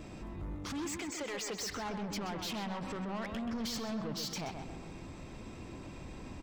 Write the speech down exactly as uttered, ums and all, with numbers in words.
Please consider subscribing to our channel for more English language tips.